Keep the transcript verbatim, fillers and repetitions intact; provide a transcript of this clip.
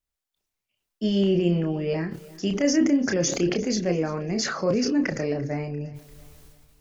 Η Ειρηνούλα κοίταζε την κλωστή και τις βελόνες χωρίς να καταλαβαίνει.